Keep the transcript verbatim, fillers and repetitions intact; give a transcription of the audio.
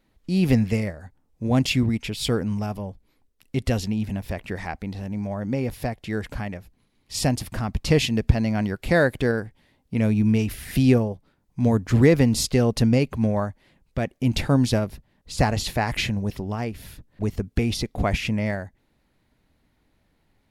even there, once you reach a certain level, it doesn't even affect your happiness anymore. It may affect your kind of sense of competition depending on your character. You know, you may feel more driven still to make more, but in terms of satisfaction with life, with the basic questionnaire,